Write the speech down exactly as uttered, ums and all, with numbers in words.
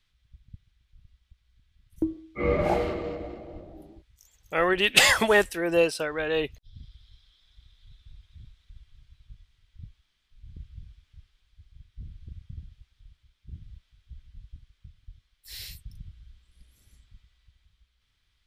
I already went through this already.